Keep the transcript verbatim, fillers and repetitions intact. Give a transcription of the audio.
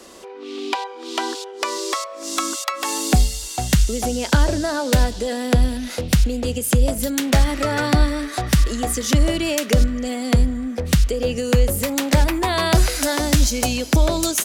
Өзіңе арналады мендегі сезім дара, иесі жүрегімнің тірегі өзің ғана. Жүрейік қол